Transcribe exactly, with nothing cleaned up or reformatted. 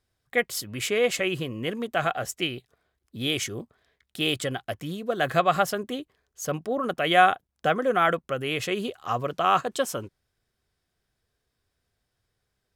राकेट्स् विशेषैः निर्मितः अस्ति येषु केचन अतीव लघवः सन्ति, सम्पूर्णतया तमिळुनाडुप्रदेशैः आवृताः च सन्ति।